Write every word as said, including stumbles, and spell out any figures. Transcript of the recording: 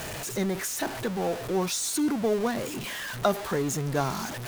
an acceptable or suitable way of praising God.